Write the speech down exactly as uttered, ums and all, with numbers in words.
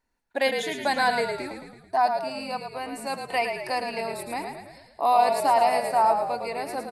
spreadsheet बना लेती हूँ ताकि अपन सब ट्रैक कर ले उसमें, और सारा हिसाब वगैरह सब